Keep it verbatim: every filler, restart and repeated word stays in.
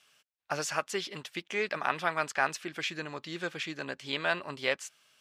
Also es hat sich entwickelt, am Anfang waren es ganz viele verschiedene Motive, verschiedene Themen und jetzt